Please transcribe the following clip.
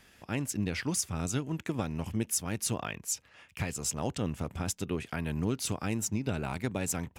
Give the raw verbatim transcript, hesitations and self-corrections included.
eins in der Schlussphase und gewann noch mit zwei zu eins. Kaiserslautern verpasste durch eine null zu eins Niederlage bei Sankt